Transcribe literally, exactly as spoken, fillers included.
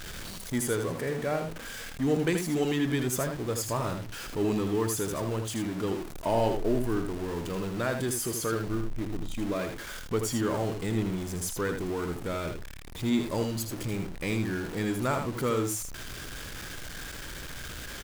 He says, okay, God, you want basically you want me to be a disciple, that's fine. But when the Lord says, I want you to go all over the world, Jonah, not just to a certain group of people that you like, but to your own enemies and spread the word of God, he almost became anger. And it's not because